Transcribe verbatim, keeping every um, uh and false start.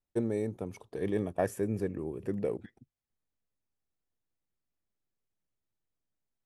فيلم ايه؟ انت مش كنت قايل لي انك عايز تنزل وتبدأ وكده؟